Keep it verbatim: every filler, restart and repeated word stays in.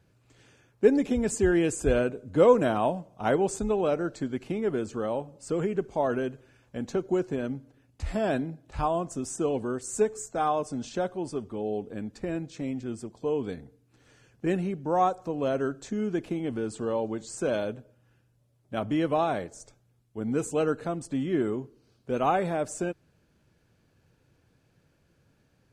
Then the king of Syria said, "Go now, I will send a letter to the king of Israel." So he departed and took with him ten talents of silver, six thousand shekels of gold, and ten changes of clothing. Then he brought the letter to the king of Israel, which said, "Now be advised, when this letter comes to you, that I have sent